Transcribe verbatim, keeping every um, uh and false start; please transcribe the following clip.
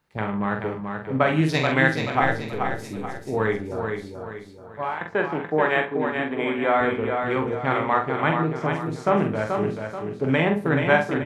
kind of market. market. And by using by American currency or A D Rs. Well, accessing foreign equities using A D Rs or the open counter market might make sense for some investors. Demand for investing